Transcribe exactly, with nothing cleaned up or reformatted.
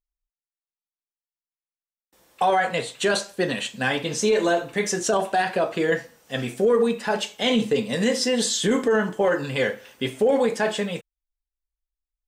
All right, and it's just finished. Now you can see it picks itself back up here. And before we touch anything, and this is super important here, before we touch anything,